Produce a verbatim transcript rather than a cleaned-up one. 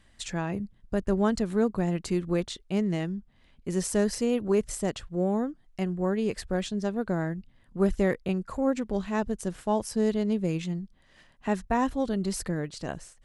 tried, but the want of real gratitude which, in them, is associated with such warm and wordy expressions of regard, with their incorrigible habits of falsehood and evasion, have baffled and discouraged us.